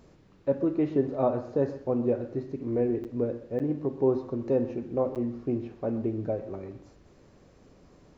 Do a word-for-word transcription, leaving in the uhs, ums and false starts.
Applications are assessed on their artistic merit, but any proposed content should not infringe funding guidelines.